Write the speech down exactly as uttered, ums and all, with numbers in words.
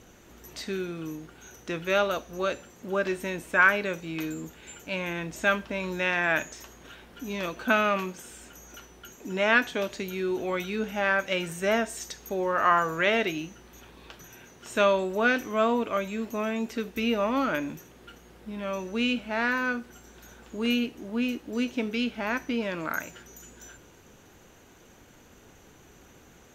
to develop what what is inside of you, and something that, you know, comes natural to you, or you have a zest for already. So what road are you going to be on? You know, we have we we we can be happy in life.